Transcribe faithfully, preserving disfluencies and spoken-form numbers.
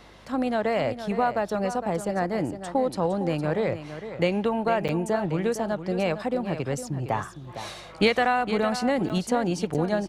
터미널의 기화 과정에서 발생하는 초저온 냉열을 냉동과 냉장 물류 산업 등에 활용하기로 했습니다. 이에 따라 보령시는 이천이십오 년